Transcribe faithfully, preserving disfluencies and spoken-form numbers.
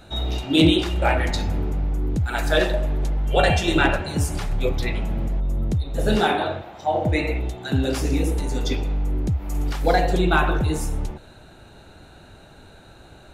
many private gyms, and I felt what actually matters is your training. It doesn't matter how big and luxurious is your gym. What actually matters is